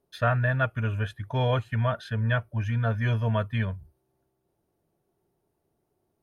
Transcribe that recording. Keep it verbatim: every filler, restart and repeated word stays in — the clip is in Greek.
σαν ένα πυροσβεστικό όχημα σε μια κουζίνα δύο δωματίων